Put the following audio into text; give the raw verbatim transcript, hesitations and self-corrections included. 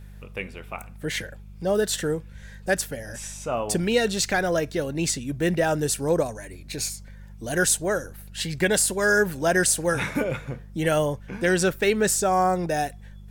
things are fine. For sure. No, that's true. That's fair. So to me, I just kind of like, yo, Anissa, you've been down this road already. Just let her swerve. She's gonna swerve. Let her swerve. You know, there's a famous song that